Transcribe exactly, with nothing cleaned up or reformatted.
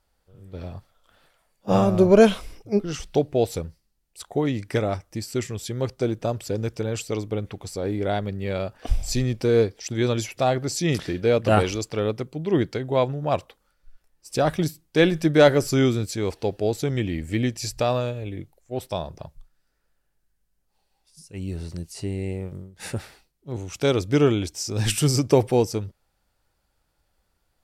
Да. А, а, добре. Кажеш в топ осем. С кой игра? Ти всъщност имахте ли там, седнете ли нещо, се разберем тук са, играеме ние сините, защото вие нали останахте сините. Идеята да. беше да стреляте по другите, главно Марто. С тях ли, те ли ти бяха съюзници в топ осем или Вили ти стана, или какво стана там? Съюзници... Въобще разбирали ли сте се нещо за топ осем?